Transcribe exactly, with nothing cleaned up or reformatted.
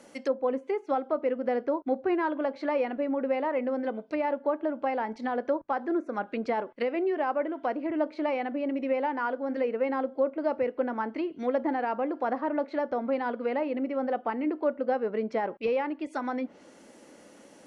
తో పోలిస్తే స్వల్ప పెరుగుదలతో ముప్పై నాలుగు లక్షల ఎనభై మూడు వేల రెండు వందల ముప్పై ఆరు కోట్ల రూపాయల అంచనాలతో పద్దును సమర్పించారు. రెవెన్యూ రాబడులు పదిహేడు లక్షల ఎనభై ఎనిమిది వేల నాలుగు వందల ఇరవై నాలుగు కోట్లుగా పేర్కొన్న మంత్రి మూలధన రాబడులు పదహారు లక్షల తొంభై నాలుగు వేల ఎనిమిది వందల పన్నెండు కోట్లుగా వివరించారు. వ్యయానికి సంబంధించి